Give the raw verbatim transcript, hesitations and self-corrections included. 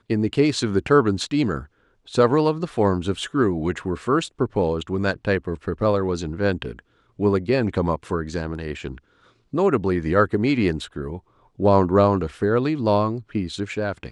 In the case of the turbine steamer, several of the forms of screw which were first proposed when that type of propeller was invented will again come up for examination, notably the Archimedean screw, wound round a fairly long piece of shafting.